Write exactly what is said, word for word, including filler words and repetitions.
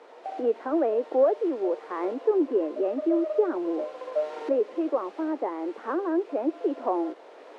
已成为国际舞坛重点研究项目，为推广发展螳螂拳系统